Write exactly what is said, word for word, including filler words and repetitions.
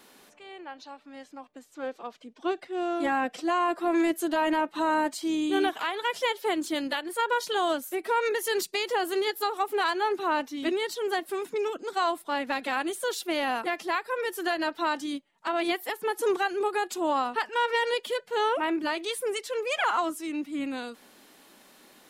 Dann schaffen wir es noch bis zwölf auf die Brücke. Ja, klar, kommen wir zu deiner Party. Nur noch ein Raclette-Pfännchen, dann ist aber Schluss. Wir kommen ein bisschen später, sind jetzt noch auf einer anderen Party. Bin jetzt schon seit fünf Minuten rauchfrei, war gar nicht so schwer. Ja, klar kommen wir zu deiner Party. Aber jetzt erstmal zum Brandenburger Tor. Hat mal wer eine Kippe? Mein Bleigießen sieht schon wieder aus wie ein Penis.